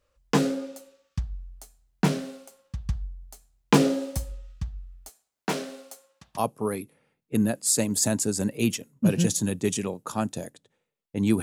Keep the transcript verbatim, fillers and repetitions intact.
Operate in that same sense as an agent, but mm-hmm. just in a digital context. And you